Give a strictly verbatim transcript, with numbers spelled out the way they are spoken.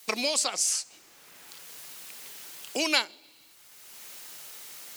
hermosas. Una,